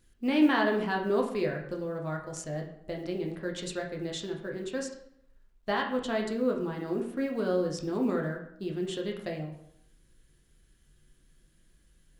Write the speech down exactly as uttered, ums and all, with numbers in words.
Nay, madam, have no fear, the Lord of Arkell said, bending in courteous recognition of her interest. That which I do of mine own free will is no murder, even should it fail.